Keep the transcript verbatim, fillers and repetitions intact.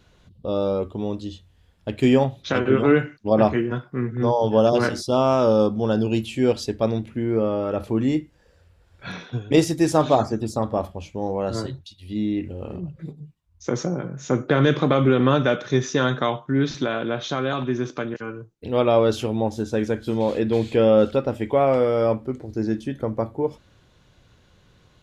euh, comment on dit? Accueillant, accueillant. Chaleureux, Voilà. accueillant. Mhm. Non, voilà, c'est Ouais. ça. Euh, bon, la nourriture, c'est pas non plus euh, la folie. Mais c'était sympa, c'était sympa, franchement. Voilà, c'est Ouais. une petite ville. euh. Ça, ça, ça te permet probablement d'apprécier encore plus la, la chaleur des Espagnols. Voilà, ouais, sûrement, c'est ça exactement. Et donc, euh, toi, t'as fait quoi euh, un peu pour tes études comme parcours?